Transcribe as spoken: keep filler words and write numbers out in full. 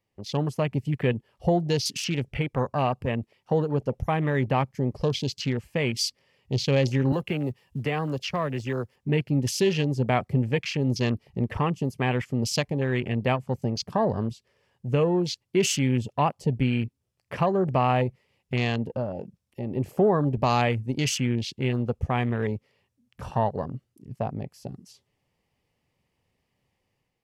It's almost like if you could hold this sheet of paper up and hold it with the primary doctrine closest to your face. And so as you're looking down the chart, as you're making decisions about convictions and, and conscience matters from the secondary and doubtful things columns, those issues ought to be colored by and, uh, and informed by the issues in the primary column, if that makes sense.